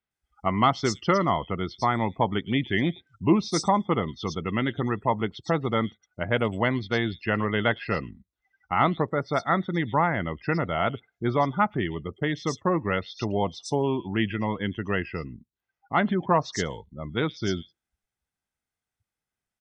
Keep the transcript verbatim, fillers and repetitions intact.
A massive turnout at his final public meeting boosts the confidence of the Dominican Republic's president ahead of Wednesday's general election. And Professor Anthony Bryan of Trinidad is unhappy with the pace of progress towards full regional integration. I'm Hugh Crossgill, and this is